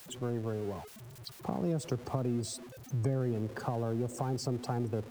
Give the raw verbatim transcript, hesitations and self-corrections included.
very, very well. Polyester putties vary in color. You'll find sometimes they're